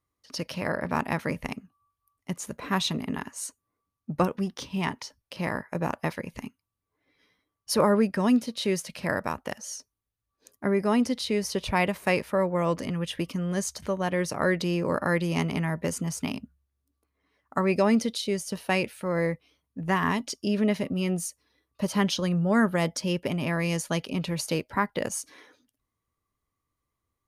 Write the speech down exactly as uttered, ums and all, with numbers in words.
to care about everything. It's the passion in us. But we can't care about everything. So are we going to choose to care about this? Are we going to choose to try to fight for a world in which we can list the letters R D or R D N in our business name? Are we going to choose to fight for that, even if it means potentially more red tape in areas like interstate practice?